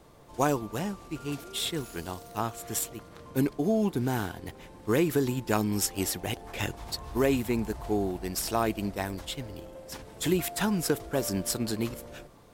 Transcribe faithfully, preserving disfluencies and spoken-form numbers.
while well-behaved children are fast asleep. An old man bravely dons his red coat, braving the cold and sliding down chimneys to leave tons of presents underneath